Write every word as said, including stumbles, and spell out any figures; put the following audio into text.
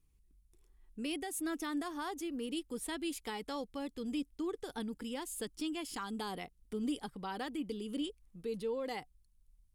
में दस्सना चांह्दा हा जे मेरी कुसै बी शिकायता उप्पर तुं'दी तुर्त अनुक्रिया सच्चें गै शानदार ऐ। तुं'दी अखबारा दी डलीवरी बेजोड़ ऐ।